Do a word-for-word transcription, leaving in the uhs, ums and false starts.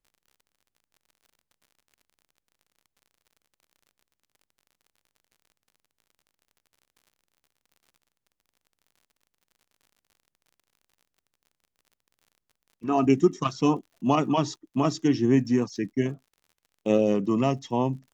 Non, de toute façon, moi, moi, ce- moi, ce que je vais dire, c'est que euh, Donald Trump